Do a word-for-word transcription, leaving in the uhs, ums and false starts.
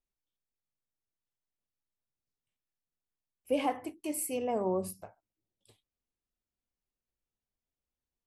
Fíjate que sí le gusta.